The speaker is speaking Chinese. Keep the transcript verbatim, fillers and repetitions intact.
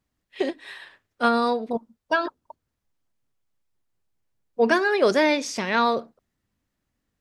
嗯、我刚我刚刚有在想要